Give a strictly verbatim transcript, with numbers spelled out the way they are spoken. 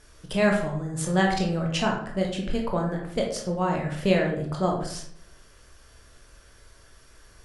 Be careful in selecting your chuck that you pick one that fits the wire fairly close.